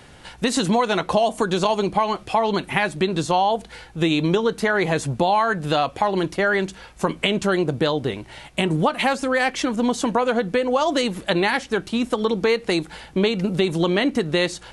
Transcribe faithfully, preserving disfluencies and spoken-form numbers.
This is more than a call for dissolving Parliament. Parliament has been dissolved. The military has barred the parliamentarians from entering the building. And what has the reaction of the Muslim Brotherhood been? Well, they've gnashed their teeth a little bit. They've made, they've lamented this.